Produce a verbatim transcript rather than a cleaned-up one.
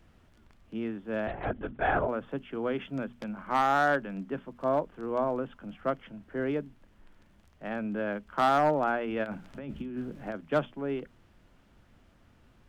He has uh, had to battle a situation that's been hard and difficult through all this construction period. And uh, Carl, I uh, think you have justly